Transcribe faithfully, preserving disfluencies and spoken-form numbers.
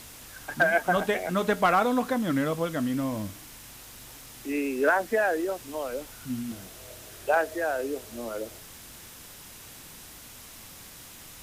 ¿No te, no te pararon los camioneros por el camino? Y gracias a Dios no, ¿verdad? Mm. Gracias a Dios no, ¿verdad?